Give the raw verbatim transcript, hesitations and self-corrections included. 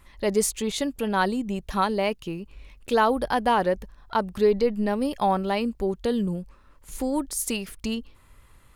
registration ਪ੍ਰਣਾਲੀ ਦੀ ਥਾਂ ਲੈ ਕੇ ਕਲਾਉਡ ਅਧਾਰਤ ਅਪਗ੍ਰੇਡਡ ਨਵੇਂ ਔਨਲਾਈਨ ਪੋਰਟਲ ਨੂੰ ਫੂਡ ਸੇਫਟੀ